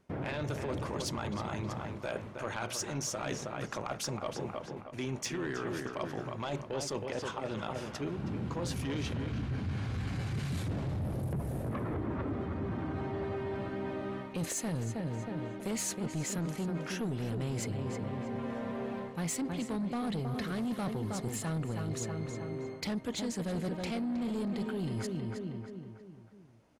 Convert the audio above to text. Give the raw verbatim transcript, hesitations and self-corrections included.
And the thought crossed my mind that perhaps inside the collapsing bubble, the interior of the bubble might also get hot enough to cause fusion. If so, this would be something truly amazing. By simply bombarding tiny bubbles with sound waves, temperatures of over ten million degrees